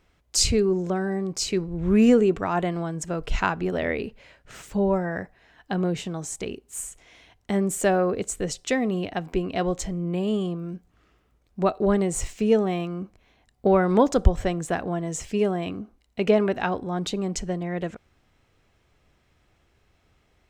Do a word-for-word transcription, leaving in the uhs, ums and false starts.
to learn to really broaden one's vocabulary for emotional states. And so it's this journey of being able to name what one is feeling, or multiple things that one is feeling, again, without launching into the narrative.